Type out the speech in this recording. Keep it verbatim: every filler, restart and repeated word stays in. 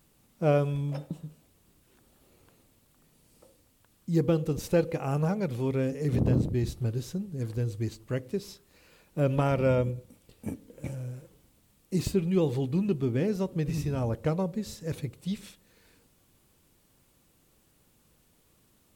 Um, je bent een sterke aanhanger voor uh, evidence-based medicine, evidence-based practice. Uh, maar uh, uh, is er nu al voldoende bewijs dat medicinale cannabis effectief